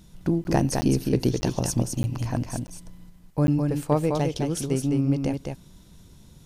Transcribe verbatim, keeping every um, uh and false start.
du ganz viel für dich daraus mitnehmen kannst. Und bevor wir gleich loslegen mit der